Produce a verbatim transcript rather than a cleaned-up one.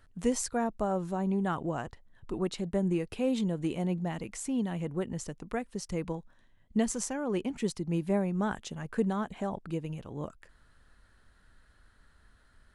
This scrap of I knew not what, but which had been the occasion of the enigmatic scene I had witnessed at the breakfast table, necessarily interested me very much, and I could not help giving it a look.